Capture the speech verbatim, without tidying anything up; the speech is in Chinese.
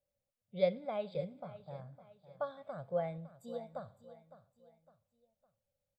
人来人往的八大关街道。